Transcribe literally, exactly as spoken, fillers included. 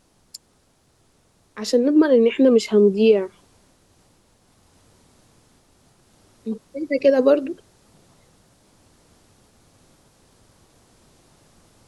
عشان نضمن ان احنا مش هنضيع. انت شايفة كده برضو؟